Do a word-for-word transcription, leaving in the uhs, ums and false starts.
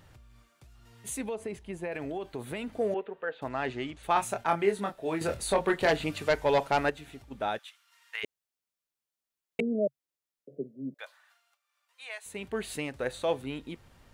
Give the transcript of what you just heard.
Se vocês quiserem outro, vem com outro personagem aí, faça a mesma coisa, só porque a gente vai colocar na dificuldade. E é cem por cento, é só vir e